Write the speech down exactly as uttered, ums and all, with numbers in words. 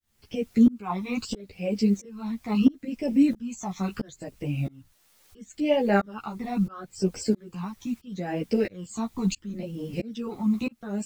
के तीन private jet है जिनसे वह कहीं भी कभी भी सफर कर सकते हैं। इसके अलावा अगर बात सुख सुविधा की की जाए तो ऐसा कुछ भी नहीं है जो उनके पास